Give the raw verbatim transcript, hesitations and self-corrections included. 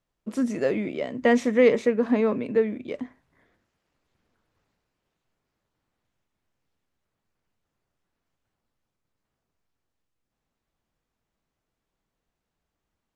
自己的语言，但是这也是个很有名的语言。